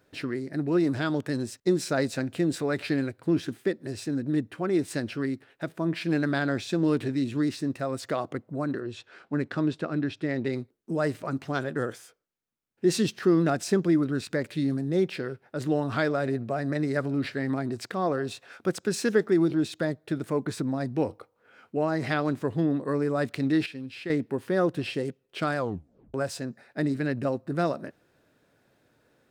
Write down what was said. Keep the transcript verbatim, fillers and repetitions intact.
And William Hamilton's insights on kin selection and inclusive fitness in the mid-twentieth century have functioned in a manner similar to these recent telescopic wonders when it comes to understanding life on planet Earth. This is true not simply with respect to human nature, as long highlighted by many evolutionary-minded scholars, but specifically with respect to the focus of my book, Why, How, and For Whom Early Life Conditions Shape or Fail to Shape Child, Adolescent, and even Adult Development.